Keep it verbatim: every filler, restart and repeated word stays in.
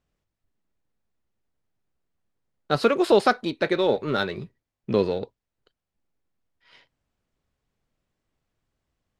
あ、それこそさっき言ったけど、うん、あ、何どうぞ。